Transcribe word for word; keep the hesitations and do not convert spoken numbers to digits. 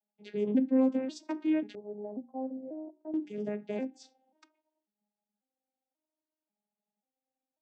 Twin brothers appear to reveal their deaths.